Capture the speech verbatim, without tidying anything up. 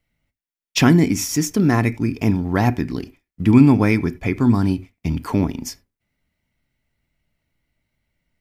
China is systematically and rapidly doing away with paper money and coins.